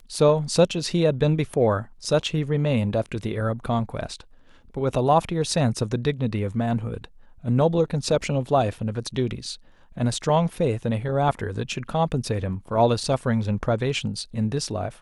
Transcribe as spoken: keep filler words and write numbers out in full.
So, such as he had been before, such he remained after the Arab conquest, but with a loftier sense of the dignity of manhood, a nobler conception of life and of its duties, and a strong faith in a hereafter that should compensate him for all his sufferings and privations in this life.